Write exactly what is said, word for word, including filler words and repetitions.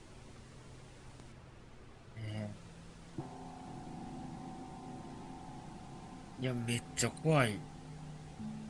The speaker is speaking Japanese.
ねいや、めっちゃ怖い。